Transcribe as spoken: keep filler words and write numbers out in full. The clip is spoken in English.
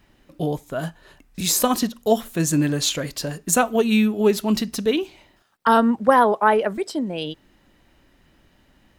author. You started off as an illustrator. Is that what you always wanted to be? Um, well, I originally